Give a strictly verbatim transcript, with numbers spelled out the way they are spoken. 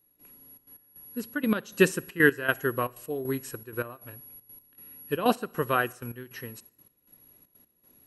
This pretty much disappears after about four weeks of development. It also provides some nutrients.